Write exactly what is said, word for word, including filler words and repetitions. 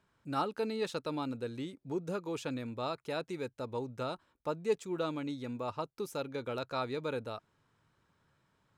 ನಾಲ್ಕನೆಯ ಶತಮಾನದಲ್ಲಿ ಬುದ್ಧಘೋಷನೆಂಬ ಖ್ಯಾತಿವೆತ್ತ ಬೌದ್ಧ ಪದ್ಯಚೂಡಾಮಣಿ ಎಂಬ ಹತ್ತು ಸರ್ಗಗಳ ಕಾವ್ಯ ಬರೆದ.